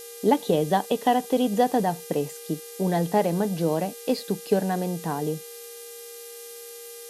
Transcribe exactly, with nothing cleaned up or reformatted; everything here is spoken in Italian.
La chiesa è caratterizzata da affreschi, un altare maggiore e stucchi ornamentali.